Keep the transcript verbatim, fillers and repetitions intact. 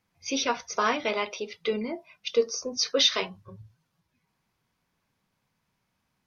sich auf zwei relativ dünne Stützen zu beschränken.